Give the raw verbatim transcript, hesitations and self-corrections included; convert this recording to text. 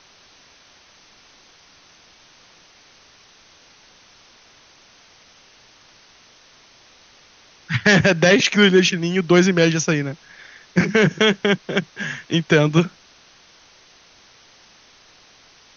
dez quilos de leite ninho, dois e meio de açaí, né? Entendo.